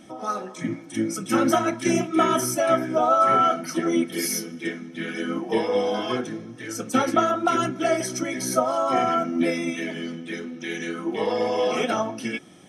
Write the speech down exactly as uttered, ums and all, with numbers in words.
Sometimes I give myself the creeps. Sometimes my mind plays tricks on me. It all keeps